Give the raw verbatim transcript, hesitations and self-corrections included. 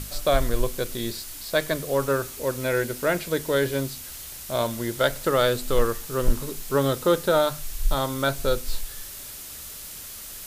Last time we looked at these second order ordinary differential equations. Um, we vectorized our Runge-Kutta um, method